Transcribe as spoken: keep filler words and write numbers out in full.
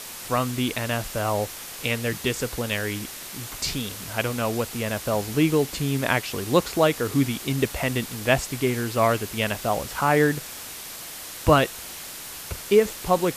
from the N F L and their disciplinary team. I don't know what the N F L's legal team actually looks like or who the independent investigators are that the N F L has hired. But if public